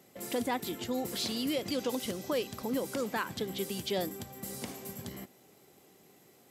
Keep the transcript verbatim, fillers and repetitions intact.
专家指出，十一月六中全会恐有更大政治地震。